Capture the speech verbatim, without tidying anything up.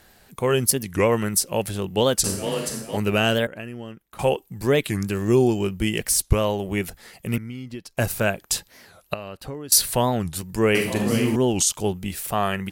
According to the government's official bulletin, bulletin on the matter, anyone caught breaking the rule will be expelled with an immediate effect. Uh, tourists found to break the new rules could be fined